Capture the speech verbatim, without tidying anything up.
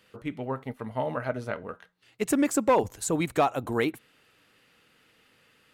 people working from home, or how does that work? It's a mix of both. So we've got a great